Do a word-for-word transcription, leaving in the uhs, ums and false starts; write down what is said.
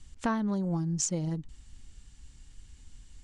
Finally one said,